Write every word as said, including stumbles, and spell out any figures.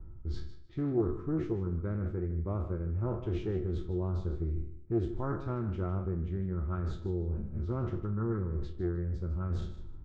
two were crucial in benefiting Buffett and helped to shape his philosophy, his part-time job in junior high school and his entrepreneurial experience in high school.